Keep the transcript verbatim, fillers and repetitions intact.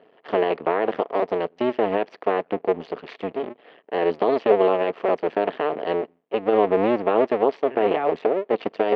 gelijkwaardige alternatieven hebt qua toekomstige studie. Uh, dus dat is heel belangrijk voordat we verder gaan. En ik ben wel benieuwd, Wouter, was dat bij jou zo? Dat je twijfelt